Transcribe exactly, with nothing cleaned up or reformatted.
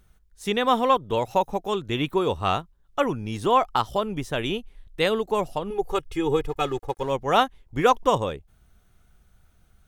Cinema হলত দৰ্শকসকল দেৰিকৈ অহা আৰু নিজৰ আসন বিচাৰি তেওঁলোকৰ সন্মুখত থিয় হৈ থকা লোকসকলৰ পৰা বিৰক্ত হয়।